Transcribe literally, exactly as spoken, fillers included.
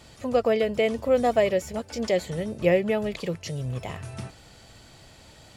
풍과 관련된 코로나 바이러스 확진자 수는 열 명을 기록 중입니다.